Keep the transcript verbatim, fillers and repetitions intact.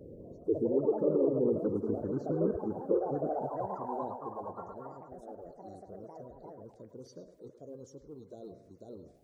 Esta empresa es para nosotros vital, vital.